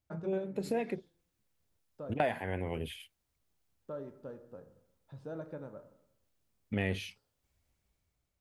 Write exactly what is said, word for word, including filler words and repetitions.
انت انت ساكت. طيب. لا يا حبيبي انا بغش. طيب طيب طيب. هسألك انا بقى. ماشي.